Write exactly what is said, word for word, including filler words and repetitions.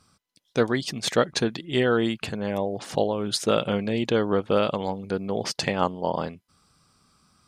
The reconstructed Erie Canal follows the Oneida River along the north town line.